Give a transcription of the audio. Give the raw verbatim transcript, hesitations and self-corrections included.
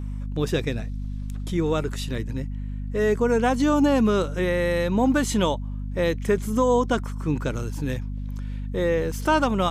申し訳ない、気を悪くしないでね。えー、これラジオネーム、えー、紋別市の、えー、鉄道オタクくんからですね、えー、スターダムの